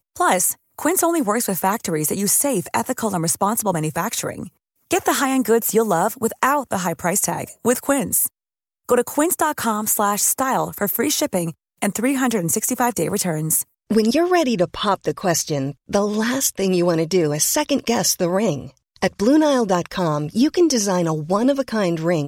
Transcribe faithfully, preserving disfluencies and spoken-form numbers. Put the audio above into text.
Plus, Quince only works with factories that use safe, ethical, and responsible manufacturing. Get the high-end goods you'll love without the high price tag with Quince. Go to quince.com slash style for free shipping and three sixty-five day returns. When you're ready to pop the question, the last thing you want to do is second-guess the ring. At Blue Nile dot com, you can design a one-of-a-kind ring